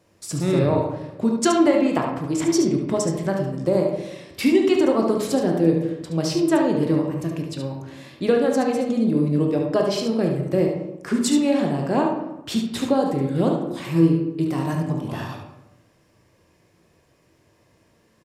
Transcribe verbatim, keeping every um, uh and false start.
있었어요. 음. 고점 대비 낙폭이 삼십육 퍼센트나 됐는데 뒤늦게 들어갔던 투자자들 정말 심장이 내려앉았겠죠. 이런 현상이 생기는 요인으로 몇 가지 신호가 있는데 그 중에 하나가 비투가 늘면 과열이다라는 겁니다.